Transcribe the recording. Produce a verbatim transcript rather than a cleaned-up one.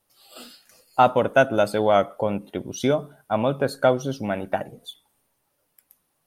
Ha aportat la seva contribució a moltes causes humanitàries.